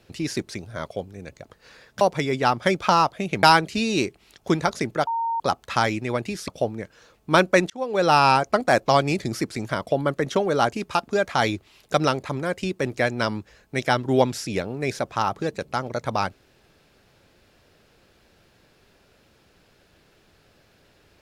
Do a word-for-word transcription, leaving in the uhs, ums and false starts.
ที่สิบสิงหาคมนี่นะครับก็พยายามให้ภาพให้เห็นการที่คุณทักษิณประกลับไทยในวันที่สิบคมเนี่ยมันเป็นช่วงเวลาตั้งแต่ตอนนี้ถึงสิบสิงหาคมมันเป็นช่วงเวลาที่พรรคเพื่อไทยกำลังทำหน้าที่เป็นแกนนำในการรวมเสียงในสภาเพื่อจัดตั้งรัฐบาล